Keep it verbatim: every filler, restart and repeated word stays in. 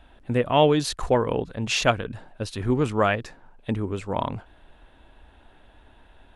and they always quarreled and shouted as to who was right and who was wrong.